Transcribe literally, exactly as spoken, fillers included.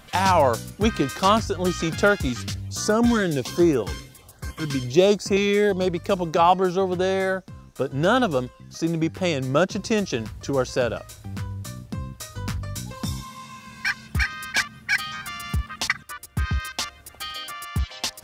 hour, we could constantly see turkeys somewhere in the field. There'd be jakes here, maybe a couple gobblers over there, but none of them seemed to be paying much attention to our setup.